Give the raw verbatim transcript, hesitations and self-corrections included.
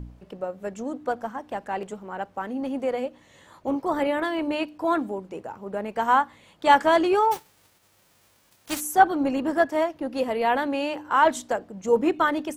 के बावजूद पर कहा कि अकाली जो हमारा पानी नहीं दे रहे उनको हरियाणा में, में कौन वोट देगा। हुड्डा ने कहा कि अकालियों की सब मिलीभगत है, क्योंकि हरियाणा में आज तक जो भी पानी की